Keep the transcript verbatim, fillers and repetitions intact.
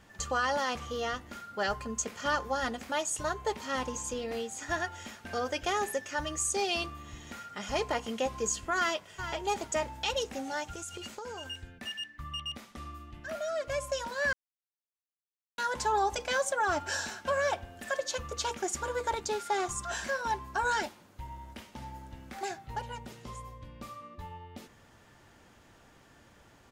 Twilight here. Welcome to part one of my Slumber Party series. All the girls are coming soon. I hope I can get this right. I've never done anything like this before. Oh no, there's the alarm. Now until all the girls arrive. Alright, we've got to check the checklist. What do we got to do first? Oh, go on. Alright. Now, what do I